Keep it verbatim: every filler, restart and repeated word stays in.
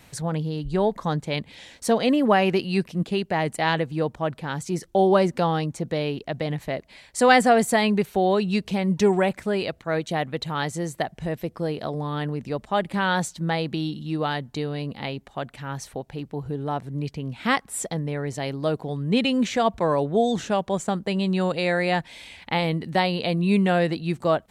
just want to hear your content. So any way that you can keep ads out of your podcast is always going to be a benefit. So as I was saying before, you can directly approach advertisers that perfectly align with your podcast. Maybe you are doing a podcast for people who love knitting hats and there is a local knitting shop or a wool shop or something in your area, and they and you know that you've got